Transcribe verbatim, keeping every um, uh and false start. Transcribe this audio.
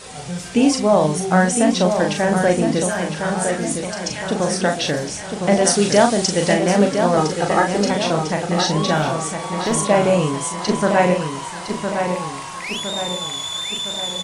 These roles are essential for translating design into tangible structures, and as we delve into the dynamic world of architectural technician jobs, this guide aims to provide a